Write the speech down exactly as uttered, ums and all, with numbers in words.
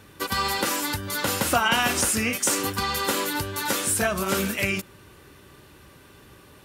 Five, six, seven, eight.